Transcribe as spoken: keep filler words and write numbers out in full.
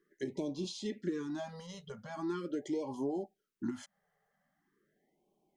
est un disciple et un ami de Bernard de Clairvaux, le